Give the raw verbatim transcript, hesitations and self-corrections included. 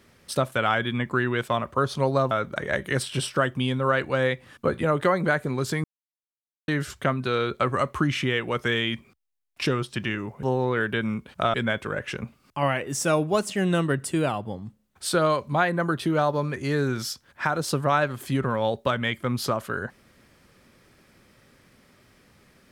stuff that I didn't agree with on a personal level, uh, I, I guess just strike me in the right way. But, you know, going back and listening, they've come to uh, appreciate what they chose to do or didn't uh, in that direction. All right. So what's your number two album? So my number two album is How to Survive a Funeral by Make Them Suffer.